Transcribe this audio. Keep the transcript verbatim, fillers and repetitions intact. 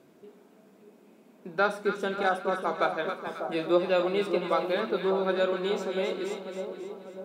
दस क्वेश्चन के आसपास आता है। ये दो हज़ार उन्नीस की हम बात करें तो दो हज़ार उन्नीस में इस